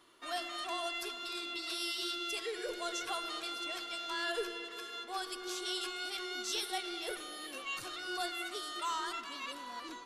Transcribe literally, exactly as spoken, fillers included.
Både kikhem jigalli khamma sigan bilin